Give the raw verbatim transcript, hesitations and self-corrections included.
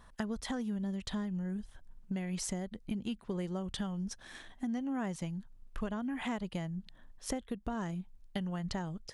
"I will tell you another time, Ruth," Mary said, in equally low tones, and then rising, put on her hat again, said good-bye, and went out.